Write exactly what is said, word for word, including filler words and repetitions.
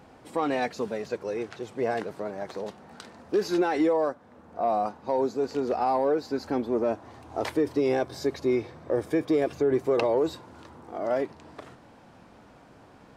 front axle, basically, just behind the front axle. This is not your uh, hose. This is ours. This comes with a, a fifty amp, sixty or fifty amp, thirty foot hose. All right.